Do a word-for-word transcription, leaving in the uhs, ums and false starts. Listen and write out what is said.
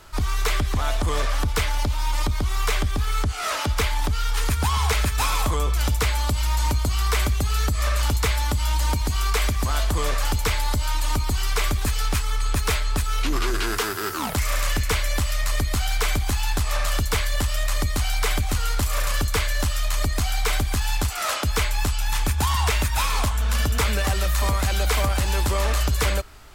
My crew. My crew. My crew. I'm the elephant, elephant in the room.